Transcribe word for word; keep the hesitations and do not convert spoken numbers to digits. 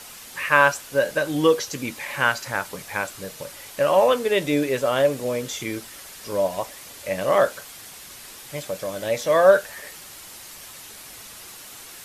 past the, that looks to be past halfway, past midpoint. And all I'm going to do is I am going to draw an arc. Okay, so I draw a nice arc.